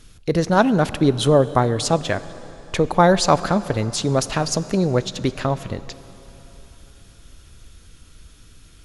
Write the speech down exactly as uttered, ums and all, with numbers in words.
It is not enough to be absorbed by your subject. To acquire self-confidence, you must have something in which to be confident.